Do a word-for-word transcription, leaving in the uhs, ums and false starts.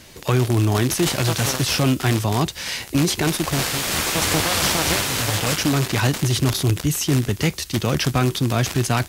Euro neunzig, also das ist schon ein Wort. Nicht ganz so konkret. Bei der Deutschen Bank, die halten sich noch so ein bisschen bedeckt. Die Deutsche Bank zum Beispiel sagt,